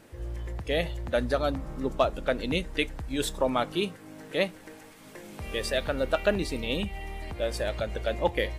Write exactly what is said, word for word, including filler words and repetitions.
Oke, dan jangan lupa tekan ini tick use chroma key. Oke. Oke, saya akan letakkan di sini dan saya akan tekan OK.